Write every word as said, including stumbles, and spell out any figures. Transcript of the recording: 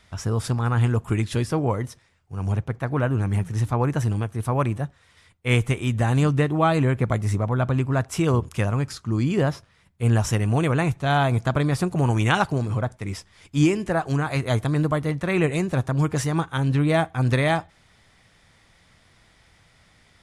hace dos semanas en los Critics' Choice Awards. Una mujer espectacular, una de mis actrices favoritas, si no mi actriz favorita. Este, y Daniel Detweiler, que participa por la película Till, quedaron excluidas en la ceremonia, ¿verdad? En esta, en esta premiación como nominadas como mejor actriz. Y entra una, ahí están viendo parte del trailer, entra esta mujer que se llama Andrea, Andrea